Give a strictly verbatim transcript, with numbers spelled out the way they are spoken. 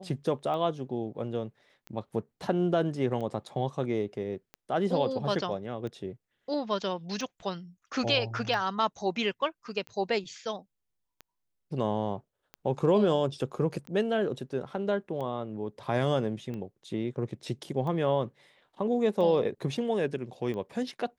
직접 짜가지고 완전 막 뭐 탄단지 그런 거 다 정확하게 이렇게 오, 따지셔가지고 하실 거 맞아. 아니야, 그치? 오, 맞아. 무조건. 그게, 그게 어, 아마 법일걸? 그게 법에 있어. 구나. 어, 어, 그러면 진짜 그렇게 맨날 어쨌든 한 달 동안 뭐 다양한 음식 먹지, 그렇게 지키고 하면 한국에서 어. 급식 먹는 애들은 거의 막 편식 같은